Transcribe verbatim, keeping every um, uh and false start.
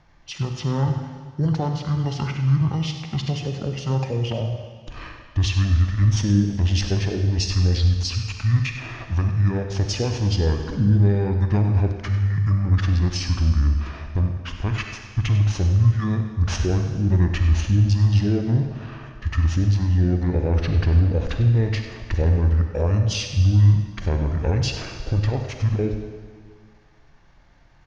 Sehr zäh, und weil es eben das echte Leben ist, ist das oft auch sehr grausam. Deswegen hier die Info, dass es heute auch um das Thema Suizid geht, wenn ihr verzweifelt seid oder Gedanken habt, die in Richtung Selbsttötung gehen. Dann sprecht bitte mit Familie, mit Freunden oder der Telefonseelsorge. Die Telefonseelsorge erreicht ihr unter null acht hundert, drei mal die eins, null, drei mal die eins. Kontakt geht auch